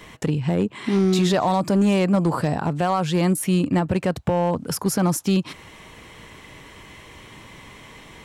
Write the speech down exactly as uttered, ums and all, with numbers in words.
tri, hej. Mm. Čiže ono to nie je jednoduché a veľa žien si napríklad po skúsenosti